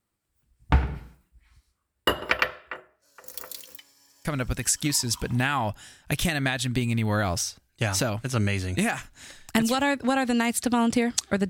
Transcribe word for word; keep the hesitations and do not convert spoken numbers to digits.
Coming up with excuses, but now I can't imagine being anywhere else. Yeah, so it's amazing. Yeah. And what are what are the nights to volunteer or the